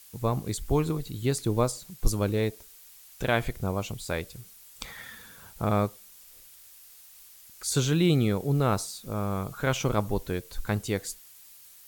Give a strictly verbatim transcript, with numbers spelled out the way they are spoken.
вам использовать, если у вас позволяет трафик на вашем сайте. К сожалению, у нас хорошо работает контекст